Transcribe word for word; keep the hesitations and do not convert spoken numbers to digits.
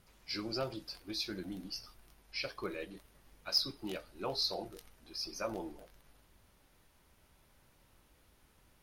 Je vous invite, monsieur le ministre, chers collègues, à soutenir l'ensemble de ces amendements.